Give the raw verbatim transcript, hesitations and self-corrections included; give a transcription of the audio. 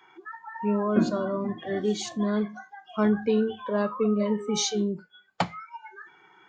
revolves around traditional hunting, trapping, and fishing.